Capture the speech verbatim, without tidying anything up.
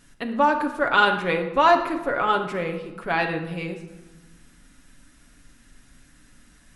And vodka for Andre, vodka for Andre, he cried in haste.